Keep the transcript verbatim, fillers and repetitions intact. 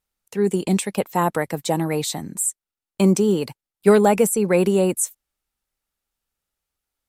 through the intricate fabric of generations. Indeed, your legacy radiates